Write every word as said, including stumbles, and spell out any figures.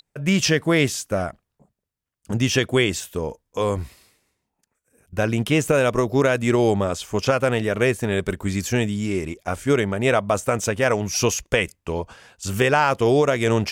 Dice questa, dice questo, uh, dall'inchiesta della Procura di Roma, sfociata negli arresti e nelle perquisizioni di ieri, affiora in maniera abbastanza chiara un sospetto, svelato ora che non